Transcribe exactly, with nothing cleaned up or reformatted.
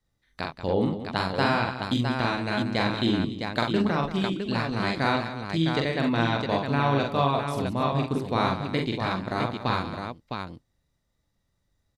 กับผมตาตาอินตานามยานอินกับเรื่องราวที่หลากหลายครับที่จะได้นำมาบอกเล่าแล้วก็ส่งมอบให้คุณกวางได้ติดตามรับฟัง